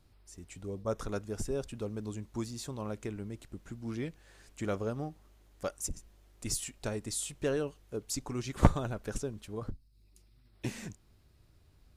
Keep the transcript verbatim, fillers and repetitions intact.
C'est, tu dois battre l'adversaire, tu dois le mettre dans une position dans laquelle le mec il peut plus bouger. Tu l'as vraiment... Enfin, tu as été supérieur euh, psychologiquement à la personne, tu vois.